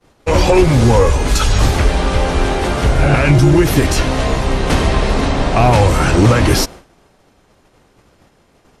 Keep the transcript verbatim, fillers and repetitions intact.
A homeworld. And with it, our legacy.